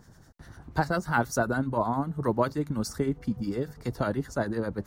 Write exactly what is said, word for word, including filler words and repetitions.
پس از حرف زدن با آن، ربات یک نسخه پی دی اف که تاریخ زده و به